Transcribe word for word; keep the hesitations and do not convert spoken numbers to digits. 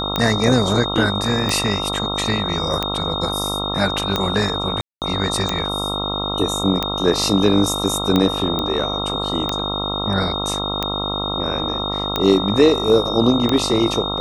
Yani genel olarak bence şey çok şey bir aktör o da. Her türlü role rolü iyi beceriyor. Kesinlikle. Schindler'in Listesi de ne filmdi ya. Çok iyiydi. Evet. Yani e, bir de e, onun gibi şeyi çok